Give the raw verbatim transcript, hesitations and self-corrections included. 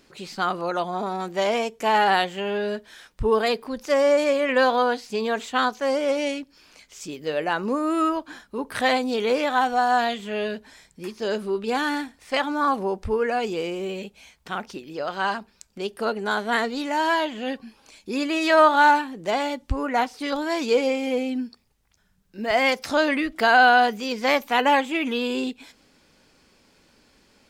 qui s'envoleront des cages pour écouter le rossignol chanter. Si de l'amour vous craignez les ravages, dites-vous bien, fermant vos poulaillers. Tant qu'il y aura des coqs dans un village, il y aura des poules à surveiller. Maître Lucas disait à la Julie,